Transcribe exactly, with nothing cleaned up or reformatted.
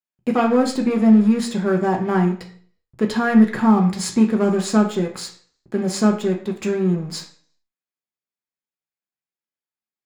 If I was to be of any use to her that night, the time had come to speak of other subjects than the subject of dreams.